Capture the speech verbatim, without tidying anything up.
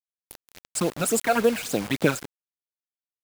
So this is kind of interesting because